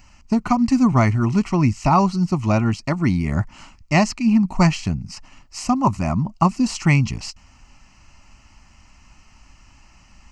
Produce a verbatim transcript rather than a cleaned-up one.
There come to the writer literally thousands of letters every year asking him questions, some of them of the strangest.